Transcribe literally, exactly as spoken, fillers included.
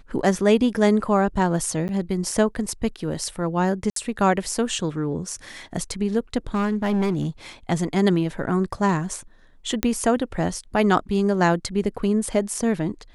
who as Lady Glencora Palliser had been so conspicuous for a wild disregard of social rules as to be looked upon by many as an enemy of her own class, should be so depressed by not being allowed to be the Queen's head servant